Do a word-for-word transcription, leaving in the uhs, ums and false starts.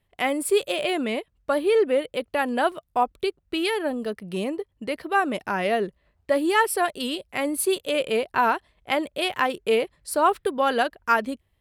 NCAA मे पहिल बेर एकटा नव ऑप्टिक पीयर रङ्गक गेन्द देखबामे आयल, तहियासँ ई एनसीएए आ एनएआईए सॉफ्टबॉलक आधि